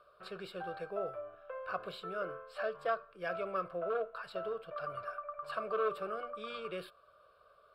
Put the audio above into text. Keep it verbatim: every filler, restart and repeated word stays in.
즐기셔도 되고 바쁘시면 살짝 야경만 보고 가셔도 좋답니다. 참고로 저는 이 레스토랑